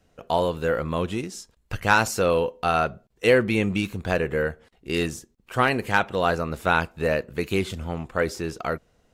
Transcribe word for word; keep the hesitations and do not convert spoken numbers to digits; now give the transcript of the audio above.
all of their emojis. Pacaso, uh, Airbnb competitor, is trying to capitalize on the fact that vacation home prices are